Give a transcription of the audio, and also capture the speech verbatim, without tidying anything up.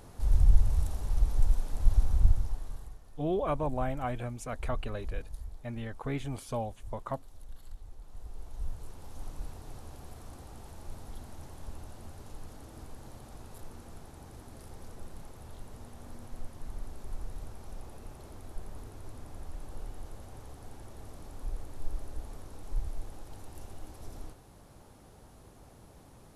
All other line items are calculated, and the equation solved for cop